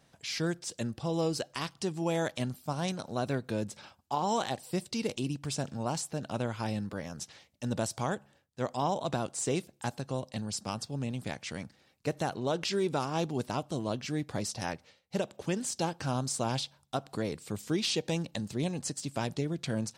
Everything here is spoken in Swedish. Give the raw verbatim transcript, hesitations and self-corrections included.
Shirts and polos, activewear, and fine leather goods, all at fifty to eighty percent less than other high-end brands. And the best part? They're all about safe, ethical, and responsible manufacturing. Get that luxury vibe without the luxury price tag. Hit up quince.com slash upgrade for free shipping and three sixty-five day returns